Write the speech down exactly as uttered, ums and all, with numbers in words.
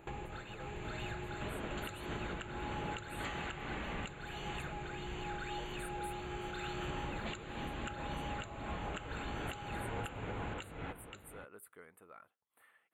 Let's go into that.